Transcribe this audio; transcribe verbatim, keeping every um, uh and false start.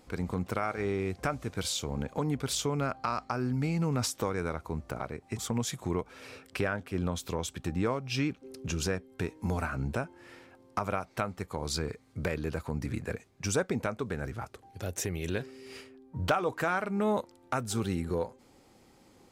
per incontrare tante persone. Ogni persona ha almeno una storia da raccontare e sono sicuro che anche il nostro ospite di oggi, Giuseppe Moranda, avrà tante cose belle da condividere. Giuseppe, intanto ben arrivato. Grazie mille. Da Locarno a Zurigo.